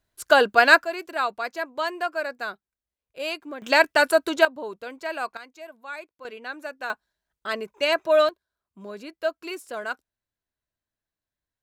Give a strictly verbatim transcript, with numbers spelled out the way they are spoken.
कल्पना करीत रावपाचें बंद कर आतां. एक म्हटल्यार ताचो तुज्या भोंवतणच्या लोकांचेर वायट परिणाम जाता आनी तें पळोवन म्हजी तकली सणकता.